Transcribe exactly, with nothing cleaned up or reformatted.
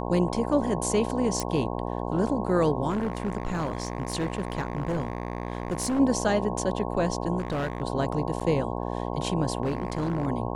When Tickle had safely escaped, the little girl wandered through the palace in search of Captain Bill, but soon decided such a quest in the dark was likely to fail, and she must wait until morning.